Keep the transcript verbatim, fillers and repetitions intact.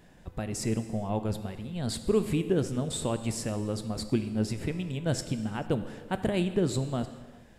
Apareceram com algas marinhas providas não só de células masculinas e femininas que nadam, atraídas umas